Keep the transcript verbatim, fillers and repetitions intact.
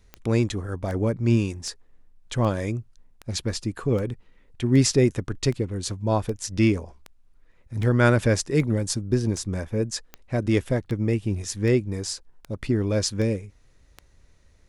explained to her by what means, trying, as best he could, to restate the particulars of Moffat's deal, and her manifest ignorance of business methods had the effect of making his vagueness appear less vague.